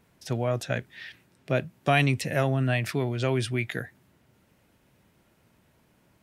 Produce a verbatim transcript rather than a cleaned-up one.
It's the wild type. But binding to L one ninety-four was always weaker.